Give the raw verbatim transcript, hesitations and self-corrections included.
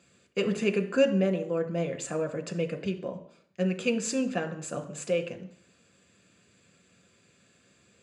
It would take a good many Lord Mayors, however, to make a people, and the king soon found himself mistaken.